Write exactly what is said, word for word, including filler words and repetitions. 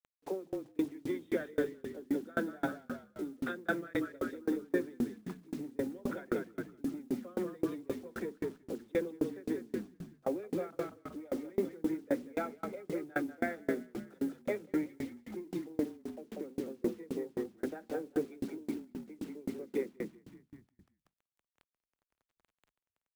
Congo, the judiciary of Uganda is undermined by General Museveni. It is democratic. It is firmly in the pocket of General Museveni. However, we have mentioned that we have every non-violent and every peaceful option on the table, and that also includes peaceful protest.